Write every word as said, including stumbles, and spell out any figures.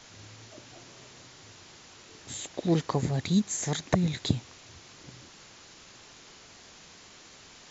сколько варить сардельки